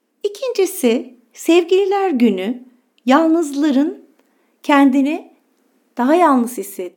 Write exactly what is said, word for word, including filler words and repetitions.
İkincisi, Sevgililer Günü yalnızların kendini daha yalnız hissettiği,